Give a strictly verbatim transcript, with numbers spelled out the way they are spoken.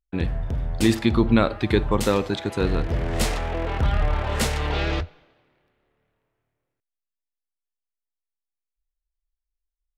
Lístky kup na ticketportal tečka cé zet.